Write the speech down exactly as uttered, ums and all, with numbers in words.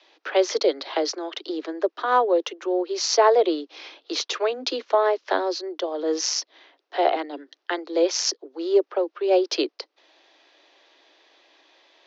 President has not even the power to draw his salary, his twenty-five thousand dollars per annum, unless we appropriate it.